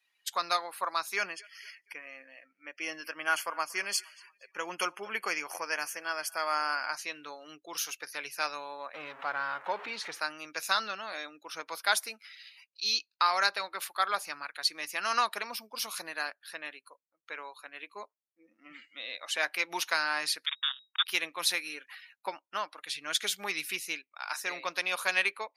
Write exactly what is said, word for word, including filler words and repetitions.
Cuando hago formaciones, que me piden determinadas formaciones, pregunto al público y digo, joder, hace nada estaba haciendo un curso especializado eh, para copies que están empezando, ¿no? Eh, un curso de podcasting, y ahora tengo que enfocarlo hacia marcas. Y me decían, no, no, queremos un curso genera- genérico, pero genérico, eh, o sea, ¿qué busca ese? ¿Quieren conseguir? ¿Cómo? No, porque si no es que es muy difícil hacer sí. un contenido genérico